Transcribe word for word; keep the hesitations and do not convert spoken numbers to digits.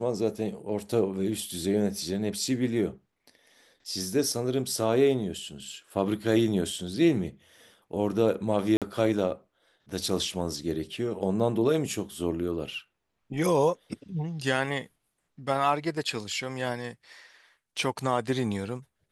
zaten orta ve üst düzey yöneticilerin hepsi biliyor. Siz de sanırım sahaya iniyorsunuz. Fabrikaya iniyorsunuz değil mi? Orada mavi yakayla da çalışmanız gerekiyor. Ondan dolayı mı çok zorluyorlar? Yo, yani ben Ar-Ge'de çalışıyorum, yani çok nadir iniyorum.